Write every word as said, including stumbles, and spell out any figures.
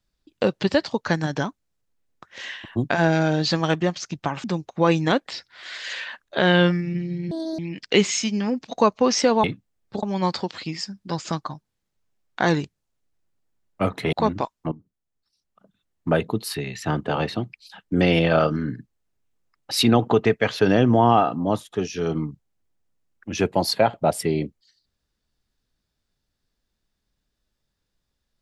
Euh, peut-être au Canada. Mhm. Euh, j'aimerais bien parce qu'ils parlent, donc why not? Euh, et sinon, pourquoi pas aussi avoir Ok. pour mon entreprise dans cinq ans? Allez, Ok. pourquoi Mhm. pas? Bon, bah écoute, c'est c'est intéressant. Mais euh, sinon, côté personnel, moi, moi, ce que je, je pense faire, bah, c'est